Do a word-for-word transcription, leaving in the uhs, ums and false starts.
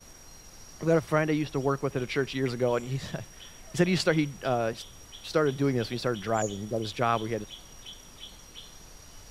I've got a friend I used to work with at a church years ago, and he said he said he started he uh, started doing this when he started driving. He got his job where he had